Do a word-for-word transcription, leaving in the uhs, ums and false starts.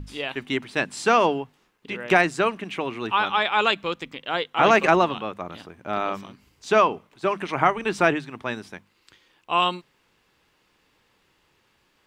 Yeah. fifty-eight percent. So, dude, right. guys, zone control is really fun. I, I, I like both. The, I, I, I like. I love them both, honestly. Yeah, um, both so, zone control. How are we going to decide who's going to play in this thing? Um.